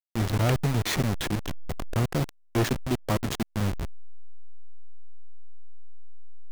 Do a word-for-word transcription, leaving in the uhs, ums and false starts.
is rising excellency Delta basically participating.